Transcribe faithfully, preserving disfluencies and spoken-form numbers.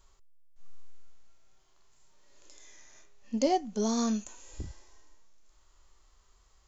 dead blonde